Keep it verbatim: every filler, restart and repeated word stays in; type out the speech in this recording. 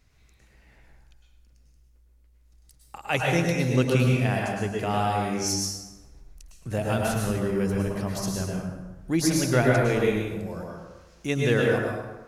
I think in looking at the guys that I'm familiar with when it comes to them recently graduating or in their